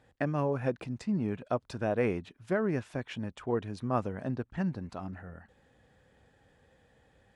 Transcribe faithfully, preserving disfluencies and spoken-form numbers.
Emo had continued, up to that age, very affectionate toward his mother and dependent on her.